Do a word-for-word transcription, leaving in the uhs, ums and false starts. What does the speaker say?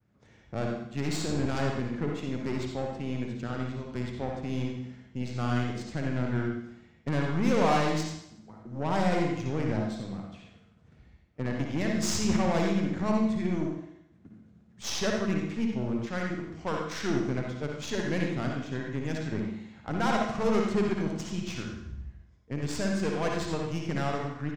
Uh, Jason and I have been coaching a baseball team. It's Johnny's little baseball team. He's nine, it's ten and under. And I realized why I enjoy that so much. And I began to see how I even come to shepherding people and trying to impart truth. And I've, I've shared many times, I shared again yesterday. I'm not a prototypical teacher in the sense that, oh, I just love geeking out over Greek